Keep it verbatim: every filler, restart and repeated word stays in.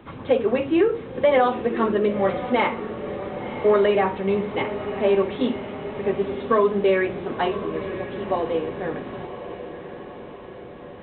take it with you, but then it also becomes a mid-morning snack or late afternoon snack. Okay, it'll keep, because this is frozen berries and some ice in this, it'll keep all day in the thermos.